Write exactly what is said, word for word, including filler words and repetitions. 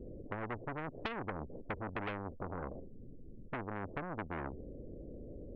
Why does he not say then that he belongs to her, even in some degree?